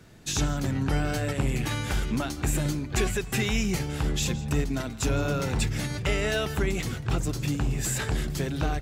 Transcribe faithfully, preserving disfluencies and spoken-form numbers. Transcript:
Shining bright, my eccentricity, she did not judge. Every puzzle piece felt like